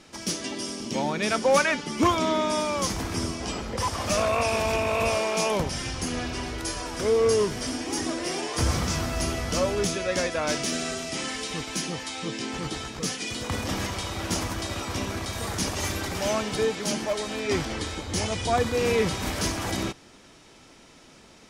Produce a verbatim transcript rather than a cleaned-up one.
I'm going in, I'm going in. Oh! Oh! Holy shit, that guy died. Come on, you bitch, you wanna fight with me? You wanna fight me?